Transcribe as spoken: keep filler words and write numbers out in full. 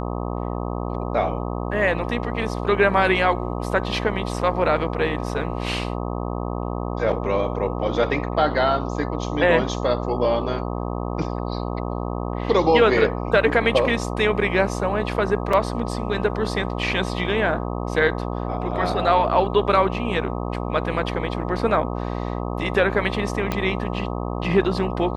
Então. É, não tem por que eles programarem algo estatisticamente desfavorável pra eles, sabe? É, o propósito já tem que pagar não sei quantos milhões é. pra fulana promover. E outra, teoricamente o que eles têm obrigação é de fazer próximo de cinquenta por cento de chance de ganhar, certo? Ah. Proporcional ao dobrar o dinheiro, tipo, matematicamente proporcional. E teoricamente eles têm o direito de, de reduzir um pouco